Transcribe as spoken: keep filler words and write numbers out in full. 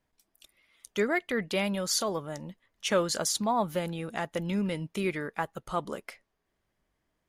Director Daniel Sullivan chose a small venue at the Newman Theatre at the Public.